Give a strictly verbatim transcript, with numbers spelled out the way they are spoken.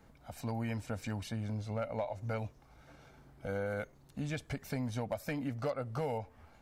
I flew with him for a few seasons, learnt a lot off Bill. Uh, you just pick things up. I think you've got to go